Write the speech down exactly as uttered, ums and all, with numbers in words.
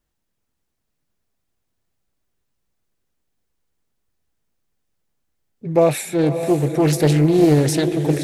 Bah, f- pour, pour les États-Unis, euh, c'est un peu compliqué.